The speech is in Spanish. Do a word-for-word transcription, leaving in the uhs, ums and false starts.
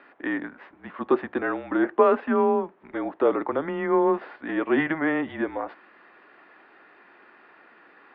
Eh, disfruto así tener un breve espacio, me gusta hablar con amigos, eh, reírme y demás.